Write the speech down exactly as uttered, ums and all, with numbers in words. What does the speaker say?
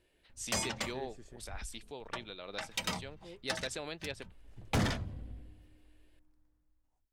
Sí se vio, sí, sí, sí. O sea, sí fue horrible la verdad esa explosión. Y hasta ese momento ya se...